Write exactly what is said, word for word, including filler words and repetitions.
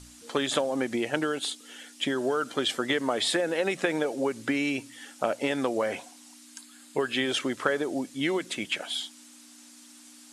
Please don't let me be a hindrance to your word. Please forgive my sin, anything that would be uh, in the way. Lord Jesus, we pray that you would teach us.